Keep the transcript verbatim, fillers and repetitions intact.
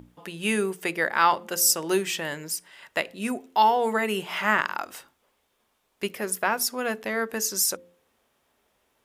help you figure out the solutions that you already have, because that's what a therapist is supposed to do.